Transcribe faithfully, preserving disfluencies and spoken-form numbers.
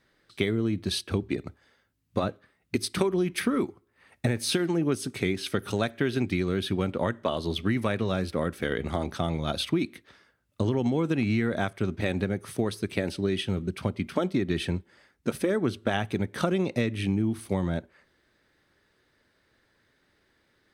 scarily dystopian, but it's totally true. And it certainly was the case for collectors and dealers who went to Art Basel's revitalized art fair in Hong Kong last week. A little more than a year after the pandemic forced the cancellation of the twenty twenty edition, the fair was back in a cutting-edge new format